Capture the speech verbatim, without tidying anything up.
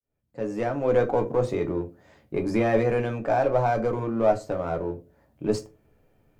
ከዚያም ወደ ቆጵሮስ ሄዱ። የእግዚአብሔርንም ቃል በሀገሩ ሁሉ አስተማሩ።